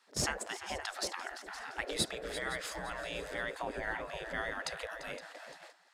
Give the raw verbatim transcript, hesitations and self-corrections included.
sense the hint of a stutter. Like, you speak very fluently, very coherently, very articulately.